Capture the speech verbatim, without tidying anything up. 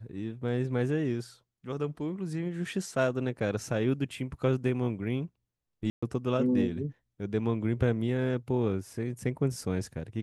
E, mas, mas é isso. Jordan Poole, inclusive, injustiçado, né, cara? Saiu do time por causa do Damon Green e eu tô do lado dele. Uhum. O Damon Green, pra mim, é, pô, sem, sem condições, cara. Que